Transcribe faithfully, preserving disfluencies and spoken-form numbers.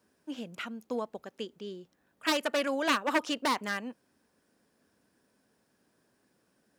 เห็นทำตัวปกติดีใครจะไปรู้ล่ะว่าเขาคิดแบบนั้น